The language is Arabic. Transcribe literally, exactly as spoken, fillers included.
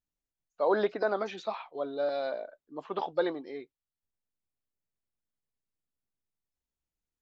فقول لي كده، انا ماشي صح ولا المفروض اخد بالي من ايه؟